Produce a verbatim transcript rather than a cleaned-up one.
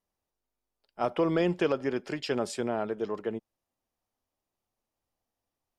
Attualmente è la direttrice nazionale dell'organizzazione